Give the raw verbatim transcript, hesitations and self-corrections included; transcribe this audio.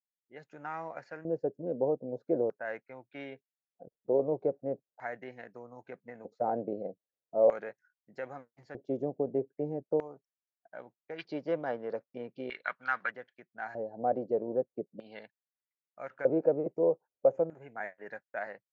यह चुनाव असल में सच में बहुत मुश्किल होता है क्योंकि दोनों के अपने फ़ायदे हैं, दोनों के अपने नुकसान भी हैं। और जब हम इन सब चीज़ों को देखते हैं तो अ, कई चीज़ें मायने रखती हैं कि अपना बजट कितना है, हमारी ज़रूरत कितनी है और कभी-कभी तो पसंद भी मायने रखता है।